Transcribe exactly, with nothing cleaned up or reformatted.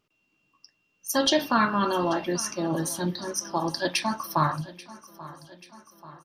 Such a farm on a larger scale is sometimes called a truck farm.